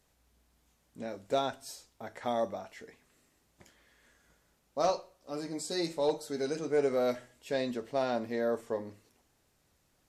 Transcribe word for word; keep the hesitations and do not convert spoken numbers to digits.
Now that's a car battery. Well, as you can see folks, we had a little bit of a change of plan here from